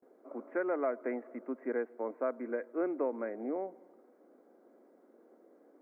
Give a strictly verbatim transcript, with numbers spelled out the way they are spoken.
cu celelalte instituții responsabile în domeniu